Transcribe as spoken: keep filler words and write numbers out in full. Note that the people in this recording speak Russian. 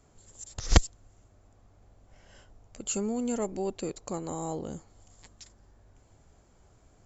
почему не работают каналы